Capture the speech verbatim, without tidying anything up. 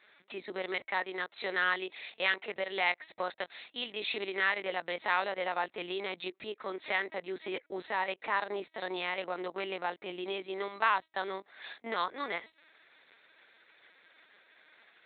supermercati nazionali e anche per l'export. Il disciplinare della Bresaola della Valtellina G P consenta di us- usare carni straniere quando quelle valtellinesi non bastano? No, non è